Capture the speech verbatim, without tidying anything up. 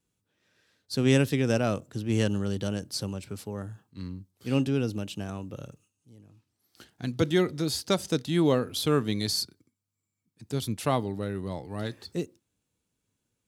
So we had to figure that out because we hadn't really done it so much before. Mm. We don't do it as much now, but you know. And but your the stuff that you are serving is it doesn't travel very well, right? It